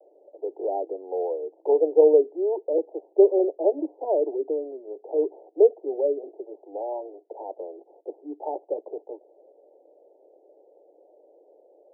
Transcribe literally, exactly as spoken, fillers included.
the Dragon Lord. Gorgonzola, you are to stay in and decide, wiggling in your coat, make your way into this long cavern. If you pass that crystal